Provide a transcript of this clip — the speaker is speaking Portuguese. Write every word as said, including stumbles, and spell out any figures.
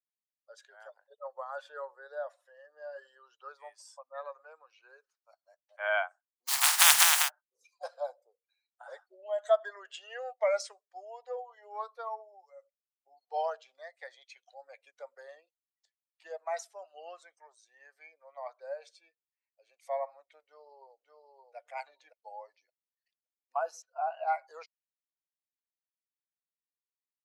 Acho que o carneiro é o macho e a ovelha é a fêmea e os dois vão Isso. pra panela do mesmo jeito. É. É que um é cabeludinho, parece um poodle, e o outro é o, o bode, né? Que a gente come aqui também, que é mais famoso, inclusive, no Nordeste. A gente fala muito do, do, da carne de bode. Mas a, a, eu